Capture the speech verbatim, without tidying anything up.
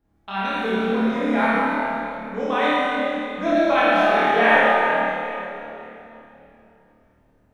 อ่านหนังสือพิมพ์วันนี้หรือยังรู้ไหมเรื่องนี้กลายเป็นข้อขัดแย้ง